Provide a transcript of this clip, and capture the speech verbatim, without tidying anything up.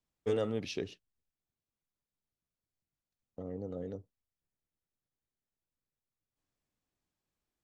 Önemli bir şey. Aynen aynen.